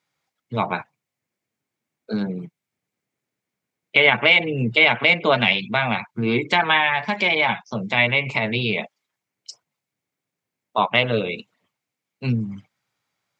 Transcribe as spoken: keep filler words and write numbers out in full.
นึกออกเปล่า? เออ แกอยากเล่น แกอยากเล่นตัวไหนอีกบ้างล่ะ? หรือจะมา ถ้าแกอยากสนใจเล่น แครี่ อะ บอกได้เลย อืม